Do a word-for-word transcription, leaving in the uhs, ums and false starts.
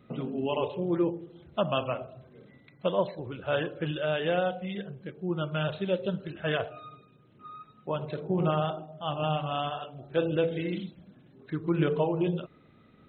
ورسوله. أما بعد، فالأصل في الآيات أن تكون ماثلة في الحياة، وأن تكون أمام المكلف في كل قول